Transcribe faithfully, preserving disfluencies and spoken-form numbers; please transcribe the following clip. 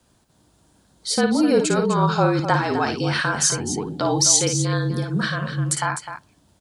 細妹約咗我去大圍嘅下城門道食晏飲下午茶